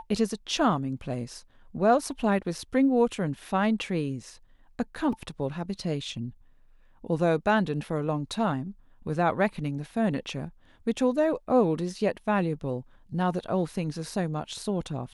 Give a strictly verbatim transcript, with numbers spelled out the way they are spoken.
It is a charming place, well supplied with spring water and fine trees, a comfortable habitation. Although abandoned for a long time, without reckoning the furniture, which although old is yet valuable, now that old things are so much sought after.